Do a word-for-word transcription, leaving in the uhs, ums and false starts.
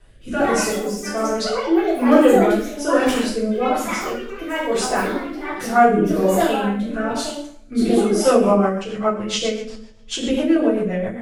He thought his skin was his father's. I wondered what so interesting was or stout, could hardly be called king, not because it was so large and hardly shaped, should be hidden away there.